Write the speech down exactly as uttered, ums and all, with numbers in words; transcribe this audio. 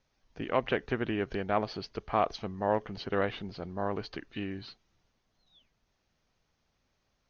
The objectivity of the analysis departs from moral considerations and moralistic views.